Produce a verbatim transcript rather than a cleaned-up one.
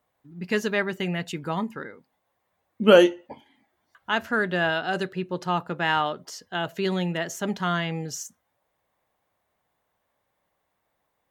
because of everything that you've gone through. Right. I've heard uh, other people talk about uh, feeling that sometimes